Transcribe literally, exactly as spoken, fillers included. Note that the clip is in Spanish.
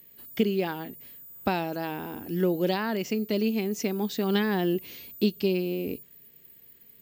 criar para lograr esa inteligencia emocional y que